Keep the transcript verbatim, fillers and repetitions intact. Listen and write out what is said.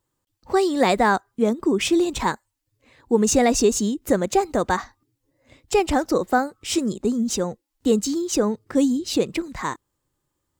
欢迎来到远古试炼场，我们先来学习怎么战斗吧。战场左方是你的英雄，点击英雄可以选中他。